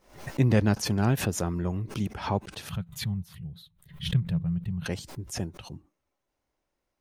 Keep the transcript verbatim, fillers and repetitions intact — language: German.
In der Nationalversammlung blieb Haupt fraktionslos, stimmte aber mit dem rechten Zentrum.